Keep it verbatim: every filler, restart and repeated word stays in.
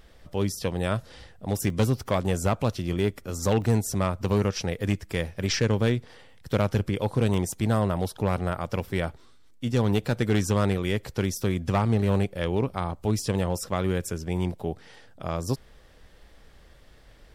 Poisťovňa musí bezodkladne zaplatiť liek Zolgensma dvojročnej Editke Rischerovej, ktorá trpí ochorením spinálna muskulárna atrofia. Ide o nekategorizovaný liek, ktorý stojí dva milióny eur a poisťovňa ho schváľuje cez výnimku.